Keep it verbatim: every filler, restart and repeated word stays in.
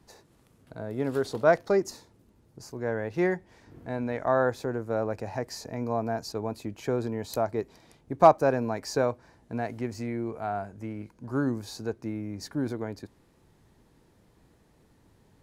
uh, universal backplate, this little guy right here, and they are sort of uh, like a hex angle on that, so once you've chosen your socket, you pop that in like so, and that gives you uh, the grooves that the screws are going to